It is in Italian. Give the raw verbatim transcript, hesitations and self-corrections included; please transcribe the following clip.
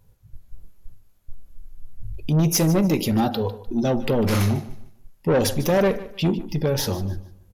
Inizialmente chiamato "L'autodromo", può ospitare più di persone.